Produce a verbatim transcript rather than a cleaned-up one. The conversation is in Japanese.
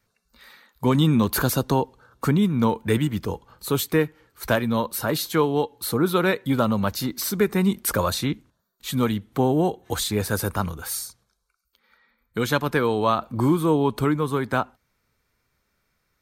五人の司と九人のレビ人、そして二人の祭司長をそれぞれユダの町すべてに使わし、主の律法を教えさせたのです。ヨシャパテ王は偶像を取り除いた